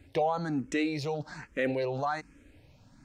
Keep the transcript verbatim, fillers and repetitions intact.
diamond diesel, and we're laying